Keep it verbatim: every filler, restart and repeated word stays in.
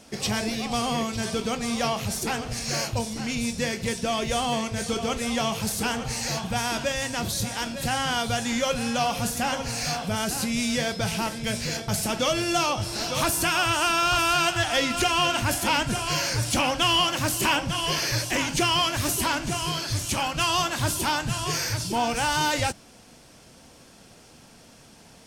کریمان دو دنیا حسن، امید گدایان دو دنیا حسن، و به نفسی انت ولی الله حسن، وصی به حق اسدالله حسن. ای جان حسن جانان حسن، ای جان حسن جانان حسن، ما رأیت